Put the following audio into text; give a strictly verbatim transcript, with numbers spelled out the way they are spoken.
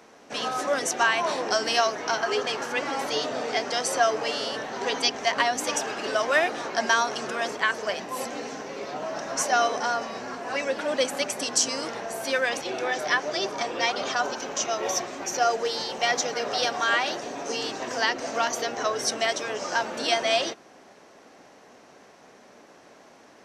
Be influenced by allele, uh, allelic frequency, and also we predict that I L six will be lower among endurance athletes. So um, we recruited sixty-two serious endurance athletes and ninety healthy controls. So we measure their B M I, we collect blood samples to measure um, D N A.